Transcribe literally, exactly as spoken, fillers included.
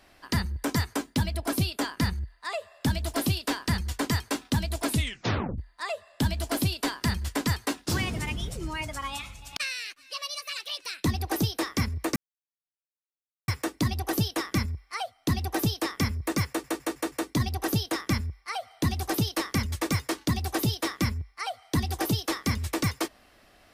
Ah, ah, dame tu cosita. Ah, ay, dame tu cosita. Ah, ah, dame tu cosita. Ay, dame tu cosita. Ah, ah. Muévete para aquí, muévete para allá. Ah, bienvenidos a la cresta. Dame tu cosita. Ah, ah, dame tu cosita. Ah, ay, dame tu cosita. Ah, ah, dame tu cosita. Ah, ay, dame tu cosita. Ah, ah, dame tu cosita. Ah, ay, dame tu cosita. Ah, ah.